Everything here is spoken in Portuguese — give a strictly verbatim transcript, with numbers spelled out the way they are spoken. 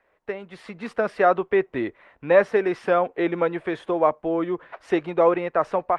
pretende se distanciar do P T. Nessa eleição, ele manifestou o apoio, seguindo a orientação partidária